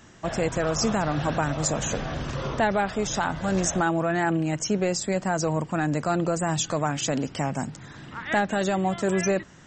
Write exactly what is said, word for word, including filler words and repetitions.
اعتراضی در آنها برگزار شد. در برخی شهرها نیز ماموران امنیتی به سوی تظاهر کنندگان گاز اشک‌آور شلیک کردند. در تجمعات روز